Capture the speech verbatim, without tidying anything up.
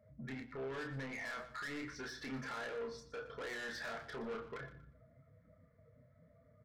The board may have pre-existing tiles that players have to work with.